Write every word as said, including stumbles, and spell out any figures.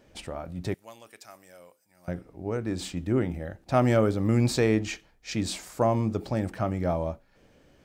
Strahd. You take one look at Tamiyo and you're like, what is she doing here? Tamiyo is a moon sage. She's from the plane of Kamigawa.